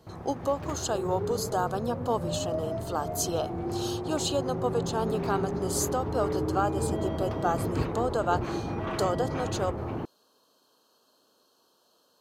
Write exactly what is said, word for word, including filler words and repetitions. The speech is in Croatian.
u pokušaju obuzdavanja povišene inflacije. Još jedno povećanje kamatne stope od dvadeset pet baznih bodova dodatno će